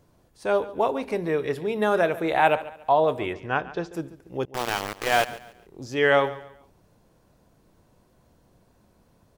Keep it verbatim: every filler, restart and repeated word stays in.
So what we can do is we know that if we add up all of these, not just the, with one hour, we add zero,